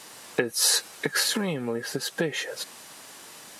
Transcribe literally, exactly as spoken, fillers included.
It's extremely suspicious.